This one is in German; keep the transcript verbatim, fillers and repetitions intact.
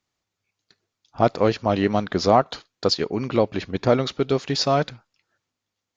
Hat euch mal jemand gesagt, dass ihr unglaublich mitteilungsbedürftig seid?